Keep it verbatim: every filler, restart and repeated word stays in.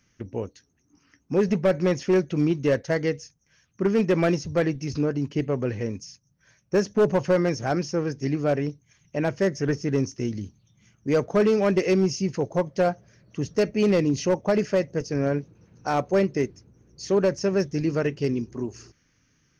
report. Most departments failed to meet their targets, proving the municipality is not in capable hands. This poor performance harms service delivery and affects residents daily. We are calling on the M E C for COGTA to step in and ensure qualified personnel are appointed so that service delivery can improve.